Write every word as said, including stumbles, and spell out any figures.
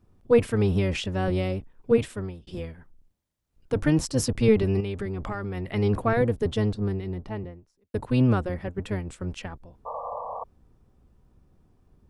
Wait for me here, Chevalier. Wait for me here." The prince disappeared in the neighboring apartment and inquired of the gentleman in attendance if the Queen Mother had returned from chapel.